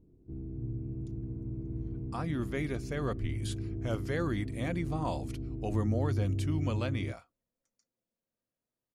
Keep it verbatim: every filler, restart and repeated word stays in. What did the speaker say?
Ayurveda therapies have varied and evolved over more than two millennia.